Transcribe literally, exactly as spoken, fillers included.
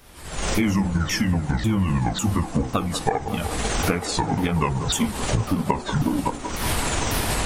Esordizione occasione dello Supercoppa di Spagna, terza orientata sì, per partita.